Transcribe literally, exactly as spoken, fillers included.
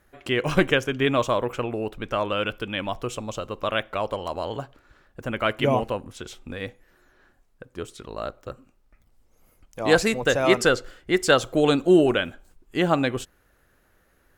kaikki oikeasti dinosauruksen luut, mitä on löydetty, niin mahtuisi semmoiseen tota, rekka-auton lavalle. Että ne kaikki Joo. muut on siis, niin, että just sillä että... Joo, ja sitten on... itse asiassa, itse asiassa kuulin uuden, ihan niinku